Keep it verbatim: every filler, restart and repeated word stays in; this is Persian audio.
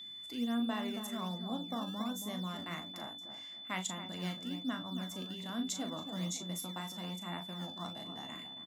ایران برای تعامل با ما ضمانت داد. هرچند باید دید مقامات ایران چه واکنشی به صحبت‌های طرف مقابل دارند.